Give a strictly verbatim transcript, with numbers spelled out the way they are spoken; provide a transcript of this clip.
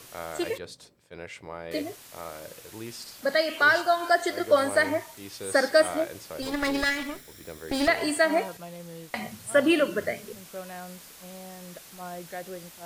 Uh, I just finished my uh, at least. बताइए पाल गांव का चित्र कौन सा है? सर्कस है, तीन महिलाएं हैं, पीला ईसा है, सभी लोग बताएंगे.